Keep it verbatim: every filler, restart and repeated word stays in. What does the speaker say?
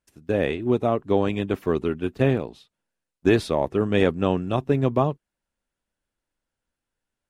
day without going into further details. This author may have known nothing about